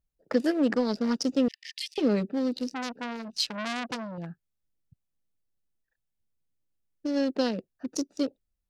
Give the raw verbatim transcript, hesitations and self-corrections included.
可是你跟我说他最近最近有一部就是那个琼瑶电影啊。对对对，他最近